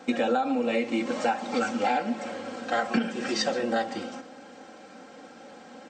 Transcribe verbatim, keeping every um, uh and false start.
Di dalam mulai dipecah pelan-pelan karena diviserin tadi.